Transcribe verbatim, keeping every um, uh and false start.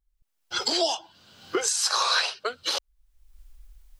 うわ、すごい。